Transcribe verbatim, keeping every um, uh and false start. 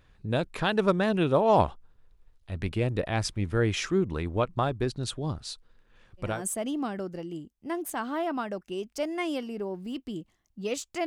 not kind of a man at all, and began to ask me very shrewdly what my business was. But I... ಸರಿ ಮಾಡೋದ್ರಲ್ಲಿ ನಂಗ್ ಸಹಾಯ ಮಾಡೋಕೆ ಚೆನ್ನೈಯಲ್ಲಿರೋ V P ಎಷ್ಟೇ